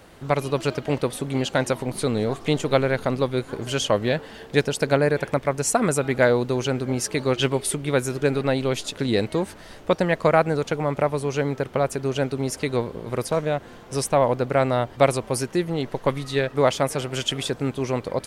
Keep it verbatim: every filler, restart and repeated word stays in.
Bardzo dobrze te punkty obsługi mieszkańca funkcjonują w pięciu galeriach handlowych w Rzeszowie, gdzie też te galerie tak naprawdę same zabiegają do Urzędu Miejskiego, żeby obsługiwać ze względu na ilość klientów. Potem jako radny, do czego mam prawo, złożyłem interpelację do Urzędu Miejskiego Wrocławia. Została odebrana bardzo pozytywnie i po kowidzie była szansa, żeby rzeczywiście ten urząd otworzyć.